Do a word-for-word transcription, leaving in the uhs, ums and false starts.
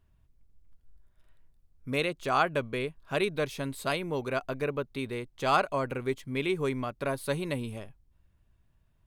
ਮੇਰੇ ਚਾਰ ਡੱਬੇ ਹਰੀ ਦਰਸ਼ਨ ਸਾਈਂ ਮੋਗਰਾ ਅਗਰਬੱਤੀ ਦੇ ਚਾਰ ਆਰਡਰ ਵਿੱਚ ਮਿਲੀ ਹੋਈ ਮਾਤਰਾ ਸਹੀ ਨਹੀਂ ਹੈ।